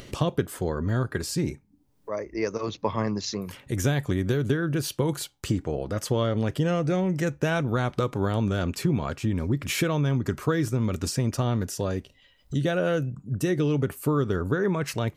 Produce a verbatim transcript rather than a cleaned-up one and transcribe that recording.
puppet for America to see. Right. Yeah, those behind the scenes. Exactly. They're they're just spokespeople. That's why I'm like, you know, don't get that wrapped up around them too much. You know, we could shit on them, we could praise them, but at the same time, it's like you gotta dig a little bit further. Very much like